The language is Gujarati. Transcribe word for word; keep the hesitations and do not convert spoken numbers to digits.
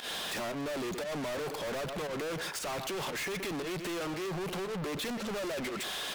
ધ્યાનમાં લેતા મારો ખોરાકનો ઓર્ડર સાચો હશે કે નહીં તે અંગે હું થોડો બેચેન થવા લાગ્યો છું.